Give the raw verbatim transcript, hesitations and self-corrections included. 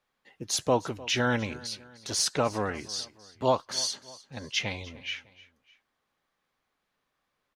It spoke of journeys, discoveries, books, and change.